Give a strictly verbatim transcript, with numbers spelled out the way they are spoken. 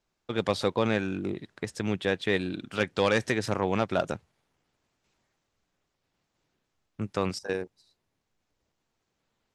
lo que pasó con el, este muchacho, el rector este que se robó una plata. Entonces,